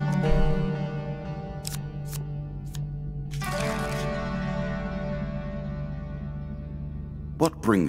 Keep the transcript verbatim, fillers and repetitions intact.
What brings